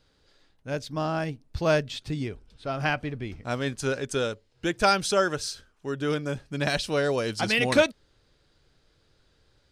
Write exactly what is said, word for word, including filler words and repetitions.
That's my pledge to you. So I'm happy to be here. I mean, it's a it's a big time service. We're doing the, the Nashville airwaves this I mean, morning. It could